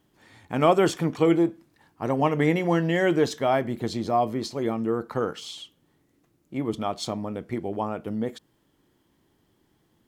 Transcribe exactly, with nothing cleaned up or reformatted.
And others concluded, I don't want to be anywhere near this guy because he's obviously under a curse. He was not someone that people wanted to mix